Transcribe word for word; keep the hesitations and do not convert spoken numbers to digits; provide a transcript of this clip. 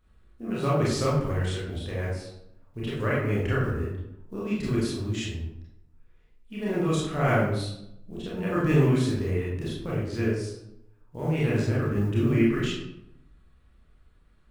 There is always some point or circumstance which, if rightly interpreted, will lead to its solution. Even in those crimes which have never been elucidated, this point exists, only it has never been duly appreciated.